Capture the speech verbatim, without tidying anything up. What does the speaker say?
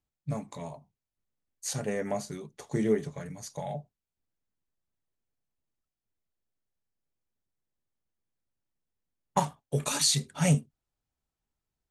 なんか、されます得意料理とかありますか？あ、お菓子。はい。